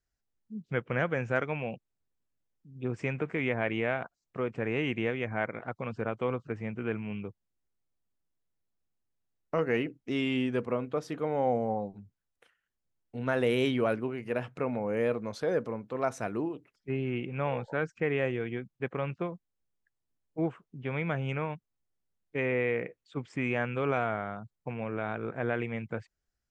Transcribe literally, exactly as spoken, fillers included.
Me pone a pensar como, yo siento que viajaría, aprovecharía y iría a viajar a conocer a todos los presidentes del mundo. Ok, y de pronto así como una ley o algo que quieras promover, no sé, de pronto la salud. Sí, no, o- ¿sabes qué haría yo? Yo de pronto, uff, yo me imagino eh, subsidiando la, como la, la, la alimentación.